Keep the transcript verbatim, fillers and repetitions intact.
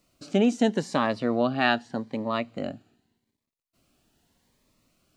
Any synthesizer will have something like this.